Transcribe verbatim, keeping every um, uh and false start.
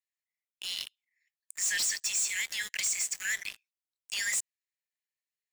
I, zar su ti sjajni obrisi stvarni? Ili